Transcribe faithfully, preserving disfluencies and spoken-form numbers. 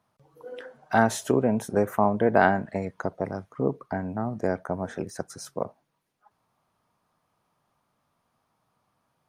As students they founded an a cappella group and now they are commercially successful.